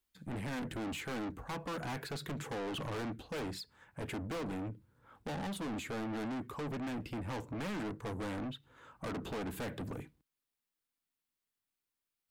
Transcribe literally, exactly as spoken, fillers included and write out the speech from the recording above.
inherent to ensuring proper access controls are in place at your building, while also ensuring your new COVID nineteen health management programs are deployed effectively.